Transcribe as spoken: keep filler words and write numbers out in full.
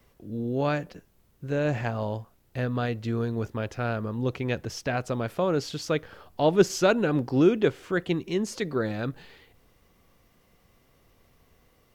what the hell am I doing with my time? I'm looking at the stats on my phone. It's just like all of a sudden I'm glued to freaking Instagram.